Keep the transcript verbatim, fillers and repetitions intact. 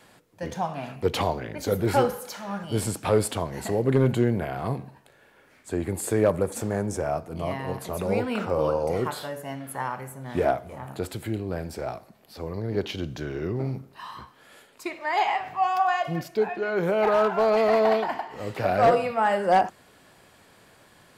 The tonging. The tonging. This so is this post-tonging. Is, this is post-tonging. So what we're going to do now, so you can see I've left some ends out. They're yeah, not, it's not really all curled. It's really important to have those ends out, isn't it? Yeah, yeah, just a few little ends out. So what I'm going to get you to do... Tip my head forward. Stick your head over. Okay. Roll your eyes up.